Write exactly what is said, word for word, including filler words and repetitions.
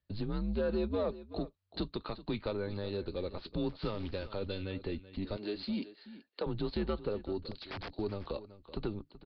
自分であれば、こちょっとかっこいい体になりたいとか、なんかスポーツマンみたいな体になりたいっていう感じだし、多分女性だったらこう、どっちかとこうなんか、例えば